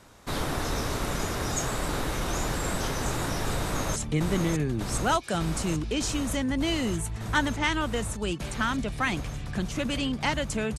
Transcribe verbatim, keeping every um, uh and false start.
In the news. Welcome to Issues in the News. On the panel this week, Tom DeFrank, contributing editor